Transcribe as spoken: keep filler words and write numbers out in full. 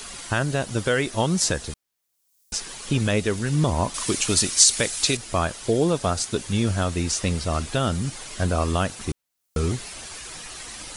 and at the very onset of this, he made a remark which was expected by all of us that knew how these things are done and are likely to know.